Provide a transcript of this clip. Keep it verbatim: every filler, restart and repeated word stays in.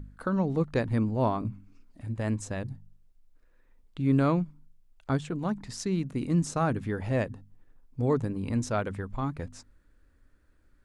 Colonel looked at him long, and then said, "Do you know, I should like to see the inside of your head more than the inside of your pockets."